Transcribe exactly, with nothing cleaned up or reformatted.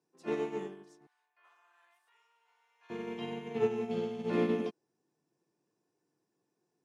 tears.